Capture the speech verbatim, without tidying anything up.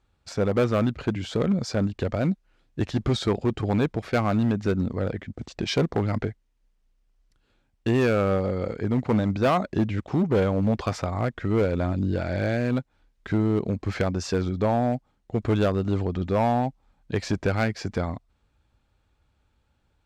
C'est à la base un lit près du sol, c'est un lit cabane, et qui peut se retourner pour faire un lit mezzanine, voilà, avec une petite échelle pour grimper. Et, euh, et donc on aime bien, et du coup, ben, on montre à Sarah qu'elle a un lit à elle, qu'on peut faire des siestes dedans, qu'on peut lire des livres dedans, et cetera, et cetera.